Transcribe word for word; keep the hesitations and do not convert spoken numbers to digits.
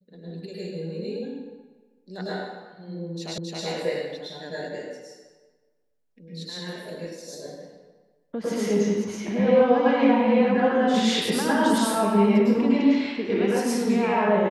الكيكة اليابانية؟ لأ، مم، مش مش عارفاها مش عارفاها بجد. مش عارفة إجابة السؤال ده. بُصّي يا ستي، هي والله يعني هي الدولة مش اسمها مش صعب، هي أنتِ ممكن تبقي بس مدّية على